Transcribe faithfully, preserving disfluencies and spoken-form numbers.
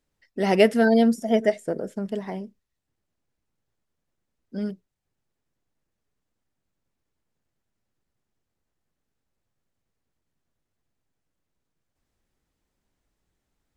لحاجات فعلا مستحيل تحصل اصلا في الحياة. مم.